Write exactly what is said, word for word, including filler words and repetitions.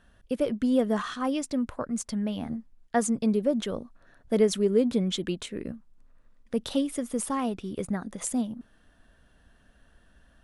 If it be of the highest importance to man, as an individual, that his religion should be true, the case of society is not the same.